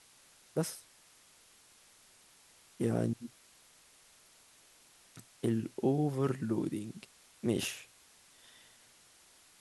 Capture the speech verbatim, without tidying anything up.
بس يعني الاوفرلودنج. ماشي.